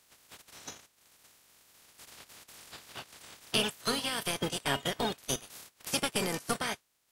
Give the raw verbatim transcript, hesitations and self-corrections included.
Im Frühjahr werden die Ernte umtriebig. Sie beginnen zu balzen.